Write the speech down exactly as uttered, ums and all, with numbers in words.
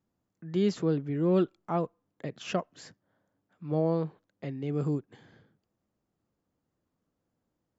this will be rolled out at shops mall and neighbourhood